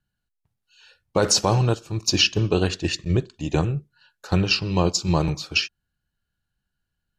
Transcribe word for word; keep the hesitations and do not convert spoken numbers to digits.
Bei zweihundertfünfzig stimmberechtigten Mitgliedern kann es schon mal zu Meinungsverschiedenheiten kommen.